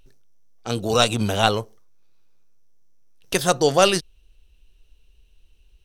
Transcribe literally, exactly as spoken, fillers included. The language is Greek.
αγκουράκι μεγάλο και θα το βάλεις